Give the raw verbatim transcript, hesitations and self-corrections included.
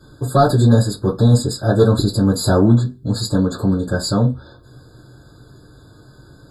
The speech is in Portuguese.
O fato de nessas potências haver um sistema de saúde, um sistema de comunicação,